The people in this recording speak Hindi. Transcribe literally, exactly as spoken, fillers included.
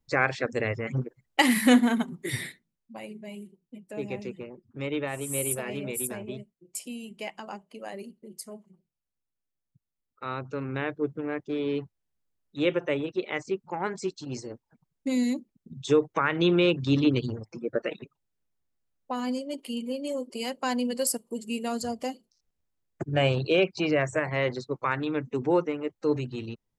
चार शब्द रह जाएंगे। भाई भाई, ये तो ठीक है है। ठीक है, मेरी बारी मेरी सही बारी है, मेरी सही बारी। है। ठीक है, अब आपकी बारी, पूछो। आ, तो मैं पूछूंगा कि ये बताइए कि ऐसी कौन सी चीज है हम्म। जो पानी में गीली नहीं होती है, बताइए। पानी में गीली नहीं होती है? पानी में तो सब कुछ गीला हो जाता है। नहीं, एक चीज ऐसा है जिसको पानी में डुबो देंगे तो भी गीली।